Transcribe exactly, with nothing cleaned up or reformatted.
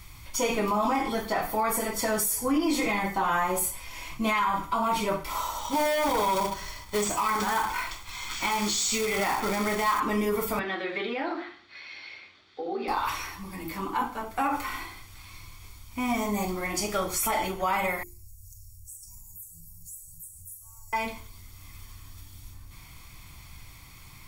Take a moment, lift up forward set of toes, squeeze your inner thighs. Now, I want you to pull this arm up and shoot it up. Remember that maneuver from another video? Oh yeah, we're gonna come up, up, up, and then we're gonna take a slightly wider slide.